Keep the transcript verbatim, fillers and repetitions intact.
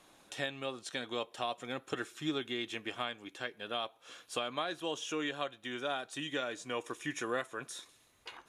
ten mil that's going to go up top. We're going to put a feeler gauge in behind when we tighten it up. So I might as well show you how to do that so you guys know for future reference.